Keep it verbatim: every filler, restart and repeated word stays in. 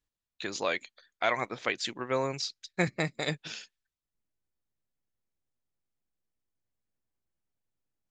because like I don't have to fight supervillains.